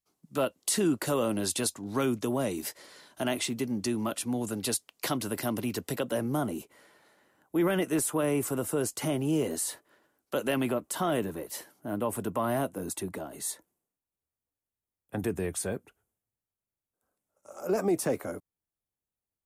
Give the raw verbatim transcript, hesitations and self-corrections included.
But two co-owners just rode the wave, and actually didn't do much more than just come to the company to pick up their money. We ran it this way for the first ten years, but then we got tired of it and offered to buy out those two guys. And did they accept? Uh, let me take over.